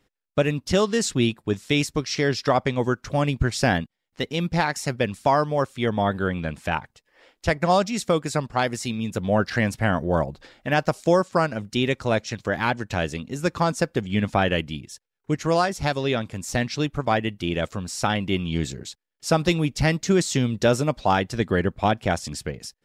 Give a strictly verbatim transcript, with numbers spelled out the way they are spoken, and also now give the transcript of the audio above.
But until this week, with Facebook shares dropping over twenty percent, the impacts have been far more fear-mongering than fact. Technology's focus on privacy means a more transparent world, and at the forefront of data collection for advertising is the concept of unified I Ds, which relies heavily on consensually provided data from signed-in users, something we tend to assume doesn't apply to the greater podcasting space.